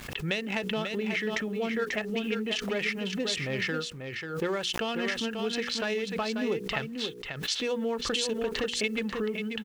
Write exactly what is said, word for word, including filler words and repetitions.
Men had not leisure to wonder at the indiscretion of this measure. Their astonishment was excited by new attempts, still more precipitate and imprudent,